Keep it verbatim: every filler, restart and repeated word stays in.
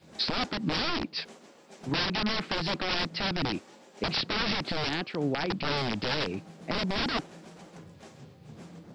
Sleep at night. Regular physical activity. Exposure to natural light during the day. And avoid